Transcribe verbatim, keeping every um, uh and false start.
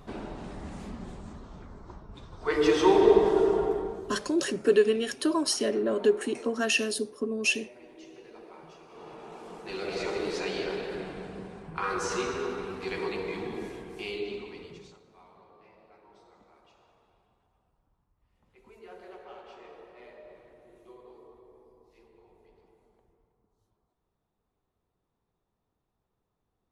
Par contre, il peut devenir torrentiel lors de pluies orageuses ou prolongées.